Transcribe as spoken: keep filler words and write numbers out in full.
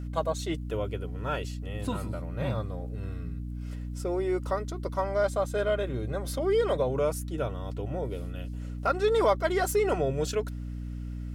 正しいってわけでもないしね。そうそうそう、なんだろうね、うん、あのうんそういうかんちょっと考えさせられる。でもそういうのが俺は好きだなと思うけどね。単純に分かりやすいのも面白く